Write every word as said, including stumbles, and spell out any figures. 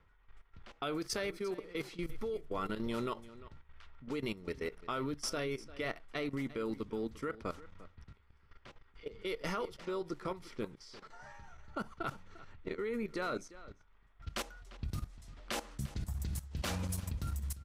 I would say if you're if you've bought one and you're not winning with it, I would say get a rebuildable dripper. It, it helps build the confidence. It really does.